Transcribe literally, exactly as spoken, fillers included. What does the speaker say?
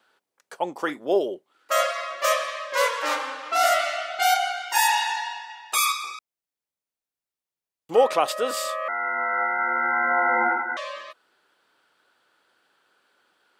concrete wall. More clusters.